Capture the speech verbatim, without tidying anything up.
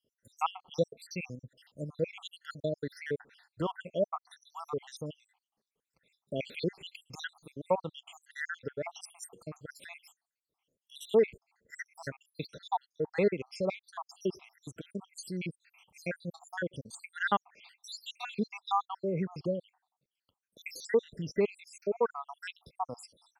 not yet seen, and raised over here, building up to the level of sin. Like every condemned to the world and the righteousness that comes with faith. Faith is called the way to shut out faith is the one to see African Americans. Now, he did not know where he was going. He said he stayed in Florida on the way to Thomas.